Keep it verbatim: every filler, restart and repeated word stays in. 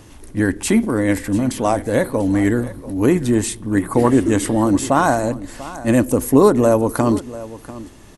Your cheaper instruments like the echo meter, we just recorded this one side, and if the fluid level comes